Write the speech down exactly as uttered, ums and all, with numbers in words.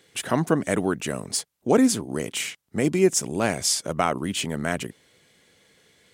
come from Edward Jones. What is rich? Maybe it's less about reaching a magic